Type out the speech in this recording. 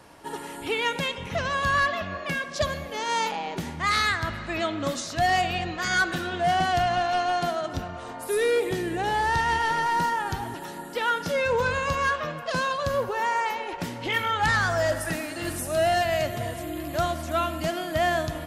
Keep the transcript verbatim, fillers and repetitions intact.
Hear me calling out your name. I feel no shame. I'm in love, sweet love. Don't you ever go away. It'll always be this way. There's no stronger love.